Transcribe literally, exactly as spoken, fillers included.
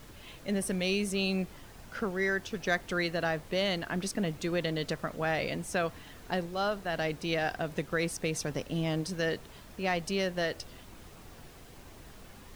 in this amazing career trajectory that I've been, I'm just going to do it in a different way. And so I love that idea of the gray space or the and, that the idea that